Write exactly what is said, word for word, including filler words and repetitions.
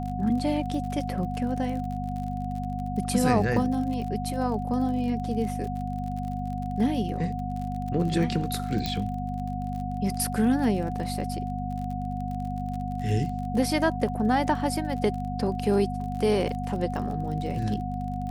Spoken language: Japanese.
もんじゃ焼きって東京だよ。うちはお好みうちはお好み焼きです。ないよ。え、もんじゃ焼きも作るでしょ。いや作らないよ私たち。え？私だってこの間初めて東京行って食べたもん、もんじゃ焼き、